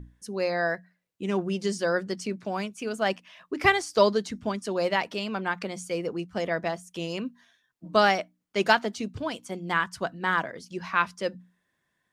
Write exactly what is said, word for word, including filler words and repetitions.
where, you know, we deserved the two points. He was like, we kind of stole the two points away that game. I'm not going to say that we played our best game, but they got the two points, and that's what matters. You have to